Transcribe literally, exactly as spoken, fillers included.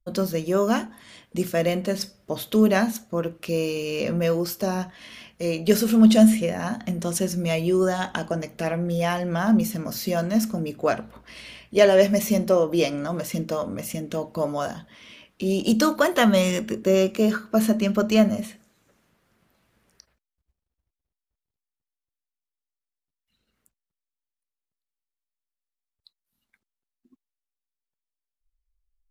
minutos de yoga, diferentes posturas, porque me gusta, eh, yo sufro mucha ansiedad, entonces me ayuda a conectar mi alma, mis emociones con mi cuerpo. Y a la vez me siento bien, ¿no? Me siento, me siento cómoda. Y, y tú cuéntame, ¿de, de qué pasatiempo tienes?